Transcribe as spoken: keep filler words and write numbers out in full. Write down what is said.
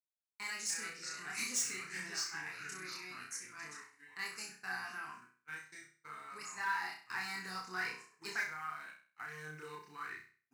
And I just couldn't do it. I just couldn't give it up. I enjoy doing it too much. And I think that um, with that, I end up like, if I, I end up like,